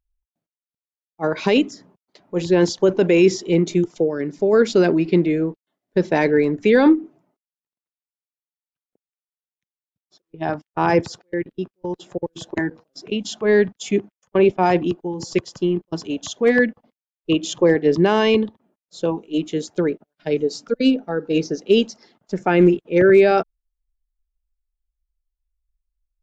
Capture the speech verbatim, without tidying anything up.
our height, which is going to split the base into four and four so that we can do Pythagorean theorem. So we have five squared equals four squared plus h squared. twenty-five equals sixteen plus h squared. H squared is nine, so h is three. Our height is three, our base is eight. To find the area